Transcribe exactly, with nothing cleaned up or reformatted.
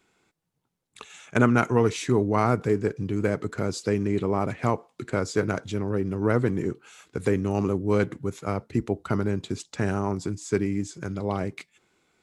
And I'm not really sure why they didn't do that, because they need a lot of help, because they're not generating the revenue that they normally would with uh, people coming into towns and cities and the like.